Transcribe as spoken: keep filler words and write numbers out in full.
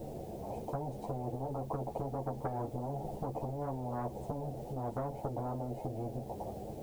Szczęście jednego krótkiego popołudnia uczyniło mnie obcym na zawsze dla mnie siedzibie.